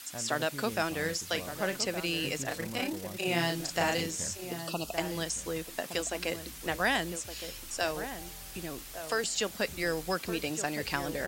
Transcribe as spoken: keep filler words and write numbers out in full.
startup co-founders, like productivity is everything, and that is kind of endless loop that feels like it never ends. So, you know, first you'll put your work meetings on your calendar,